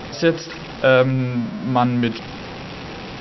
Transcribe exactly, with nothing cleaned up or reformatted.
Jetzt ähm, man mit